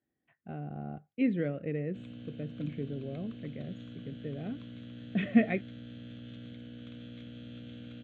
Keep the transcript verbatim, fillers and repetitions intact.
Uh, Israel, it is the best country in the world, I guess you can say that. I